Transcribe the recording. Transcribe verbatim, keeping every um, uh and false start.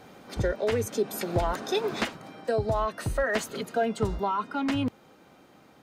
Always keeps locking. The lock first, it's going to lock on me.